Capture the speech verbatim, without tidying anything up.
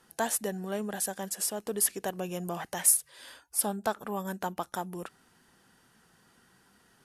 tas dan mulai merasakan sesuatu di sekitar bagian bawah tas. Sontak ruangan tampak kabur.